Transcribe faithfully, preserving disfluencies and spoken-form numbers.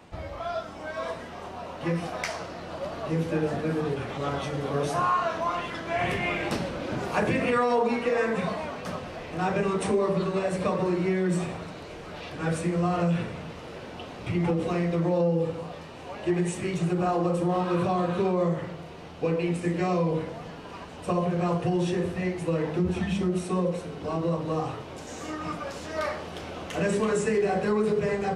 Gift, gifted and limited Garage Universal. I've been here all weekend, and I've been on tour for the last couple of years, and I've seen a lot of people playing the role, giving speeches about what's wrong with hardcore, what needs to go, talking about bullshit things like the t-shirt sucks and blah blah blah. I just want to say that there was a band that